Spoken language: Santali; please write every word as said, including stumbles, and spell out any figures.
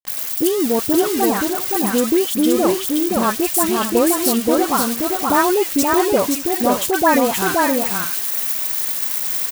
ᱤᱧ ᱵᱚᱛᱚᱨᱚᱜ ᱠᱟᱱᱟ ᱡᱩᱫᱤ ᱤᱧ ᱫᱚ ᱵᱷᱟᱜᱮ ᱥᱟᱺᱦᱤᱡ ᱵᱟᱹᱧ ᱠᱚᱱᱴᱨᱳᱞᱟ ᱛᱟᱦᱞᱮ ᱪᱤᱛᱟᱹᱨ ᱫᱚ ᱱᱚᱥᱴᱚ ᱫᱟᱲᱮᱭᱟᱜᱼᱟ